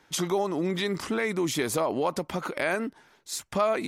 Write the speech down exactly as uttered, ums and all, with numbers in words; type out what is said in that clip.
즐거운 웅진 플레이 도시에서 워터파크 앤 스파